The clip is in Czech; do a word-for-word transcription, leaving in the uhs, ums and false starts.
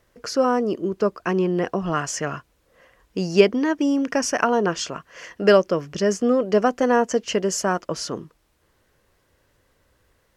Sexuální útok ani neohlásila. Jedna výjimka se ale našla. Bylo to v březnu devatenáct set šedesát osm.